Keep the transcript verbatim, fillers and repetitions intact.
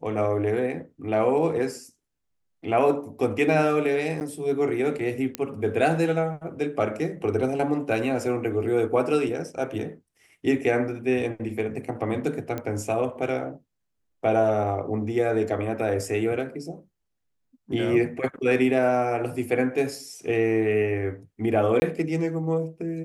o la W. La O es, la O contiene la W en su recorrido, que es ir por detrás de la- del parque, por detrás de las montañas, hacer un recorrido de cuatro días a pie, ir quedándote en diferentes campamentos que están pensados para, para un día de caminata de seis horas quizás. Y Ya. después poder ir a los diferentes eh, miradores que tiene como este,